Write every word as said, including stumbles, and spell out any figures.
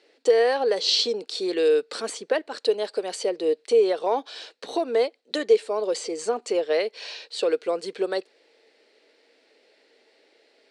La Chine, qui est le principal partenaire commercial de Téhéran, promet de défendre ses intérêts sur le plan diplomatique.